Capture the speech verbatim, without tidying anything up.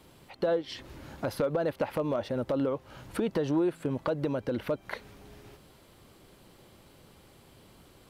يحتاج الثعبان يفتح فمه عشان يطلعه. في تجويف في مقدمة الفك